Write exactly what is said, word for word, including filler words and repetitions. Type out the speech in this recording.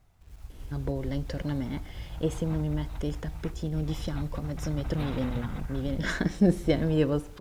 una bolla intorno a me, e se uno mi mette il tappetino di fianco a mezzo metro mi viene la, mi viene l'ansia, mi devo